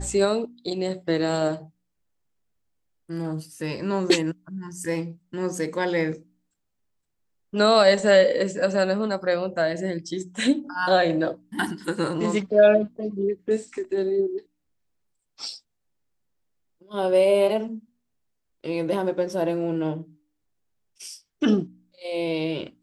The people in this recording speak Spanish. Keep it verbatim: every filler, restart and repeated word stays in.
Acción inesperada. No sé, no sé, no, no sé, no sé cuál es. No, esa es, o sea, no es una pregunta, ese es el chiste. Ah, Ay, no. no, Ni no. siquiera lo entendiste, es que terrible. A ver, eh, déjame pensar en uno. Eh,